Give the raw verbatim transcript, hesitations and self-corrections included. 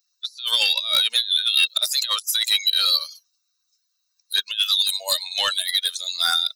several. Uh, I mean, I think I was thinking, uh, admittedly, more more negative than that.